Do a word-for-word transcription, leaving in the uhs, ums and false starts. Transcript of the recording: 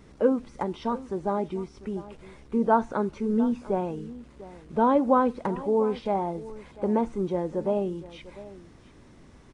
Oaths and shots as I do speak, do thus unto me say, thy white and whorish airs, the messengers of age,